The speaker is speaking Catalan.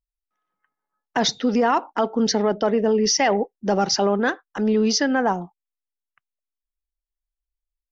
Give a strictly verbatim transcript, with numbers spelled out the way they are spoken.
Estudià al Conservatori del Liceu de Barcelona amb Lluïsa Nadal.